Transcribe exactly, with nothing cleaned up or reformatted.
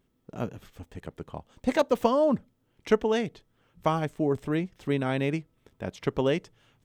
Uh, pick up the call. Pick up the phone. triple eight, five four three, three nine eight zero. That's triple eight,